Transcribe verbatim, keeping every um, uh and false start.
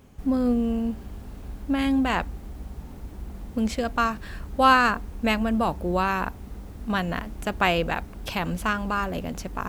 มึงแม่งแบบมึงเชื่อปะว่าแม็กมันบอกกูว่ามันอะจะไปแบบแคมป์สร้างบ้านอะไรกันใช่ปะ